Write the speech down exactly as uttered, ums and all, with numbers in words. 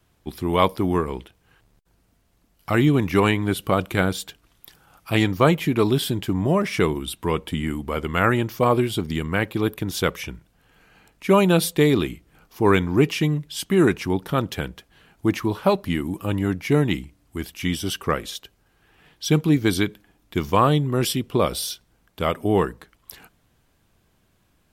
throughout the world. Are you enjoying this podcast? I invite you to listen to more shows brought to you by the Marian Fathers of the Immaculate Conception. Join us daily for enriching spiritual content, which will help you on your journey with Jesus Christ. Simply visit divine mercy plus dot org.